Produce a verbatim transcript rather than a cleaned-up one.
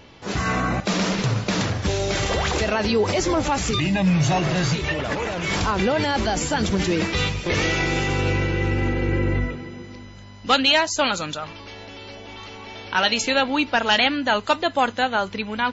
Fer ràdio és molt fàcil. Vine amb nosaltres i col·labora amb l'Ona de Sants Montjuïc. Bon dia, són les onze. A l'edició d'avui parlarem del cop de porta del Tribunal